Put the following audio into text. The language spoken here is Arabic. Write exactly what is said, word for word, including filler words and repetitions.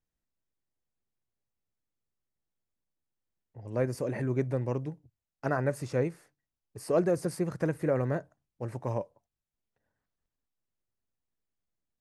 والله ده سؤال حلو جدا برضو. انا عن نفسي شايف السؤال ده يا استاذ سيف اختلف فيه العلماء والفقهاء.